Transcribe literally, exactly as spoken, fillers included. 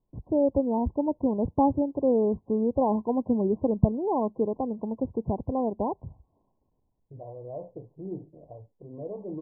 que tenías como que un espacio entre estudio y trabajo como que muy diferente al mío. Quiero también como que escucharte la verdad. La verdad es que sí. Primero que